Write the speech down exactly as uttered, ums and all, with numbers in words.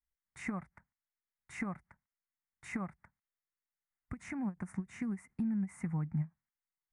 Черт! Черт! Черт! Почему это случилось именно сегодня?